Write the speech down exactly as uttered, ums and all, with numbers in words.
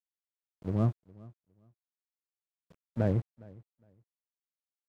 Đúng không? Đúng không? Đúng không? Đấy, đấy, đấy.